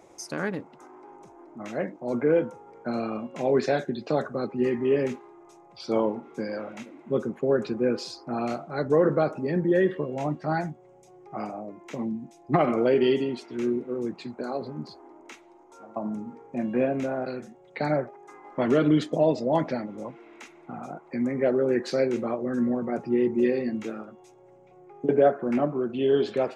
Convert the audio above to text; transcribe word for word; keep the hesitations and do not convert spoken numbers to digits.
Started. All right, all good. Uh, always happy to talk about the A B A. So uh, looking forward to this. Uh, I wrote about the N B A for a long time, uh, from around the late eighties through early two thousands. Um, and then uh, kind of, I read Loose Balls a long time ago, uh, and then got really excited about learning more about the A B A, and uh, did that for a number of years, got